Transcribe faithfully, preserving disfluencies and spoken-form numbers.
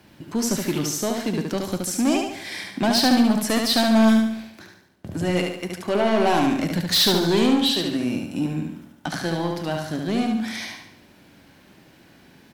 חיפוש הפילוסופי בתוך עצמי, מה שאני מוצאת שם זה את כל העולם, את הקשרים שלי עם אחרות ואחרים,